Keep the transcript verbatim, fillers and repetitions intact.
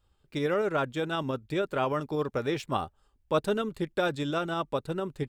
કેરળ રાજ્યના મધ્ય ત્રાવણકોર પ્રદેશમાં પથનમથિટ્ટા જિલ્લાના પથનમથિટ્ટા